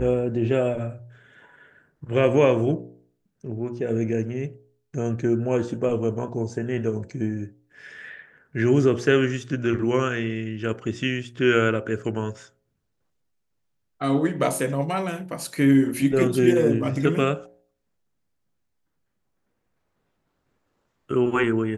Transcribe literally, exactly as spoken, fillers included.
Euh, déjà, bravo à vous, vous qui avez gagné. Donc, euh, moi, je ne suis pas vraiment concerné. Donc, euh, je vous observe juste de loin et j'apprécie juste euh, la performance. Ah oui, bah c'est normal, hein, parce que vu que Donc, tu es euh, je ne sais madrilène, pas. Euh, oui, oui.